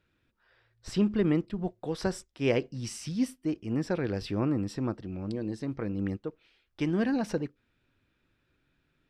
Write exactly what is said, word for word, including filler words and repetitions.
Simplemente hubo cosas que a- hiciste en esa relación, en ese matrimonio, en ese emprendimiento, que no eran las adecuadas